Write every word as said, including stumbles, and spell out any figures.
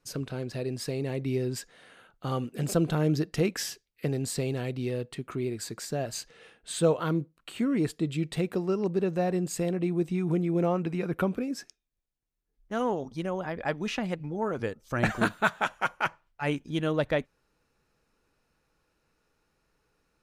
sometimes had insane ideas, um, and sometimes it takes an insane idea to create a success. So I'm curious, did you take a little bit of that insanity with you when you went on to the other companies? No, you know, I, I wish I had more of it, frankly. I, you know, like I,